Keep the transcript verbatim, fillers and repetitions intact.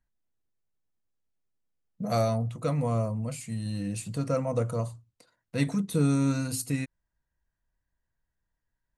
Bah, en tout cas, moi, moi, je suis, je suis totalement d'accord. Bah, écoute, euh, c'était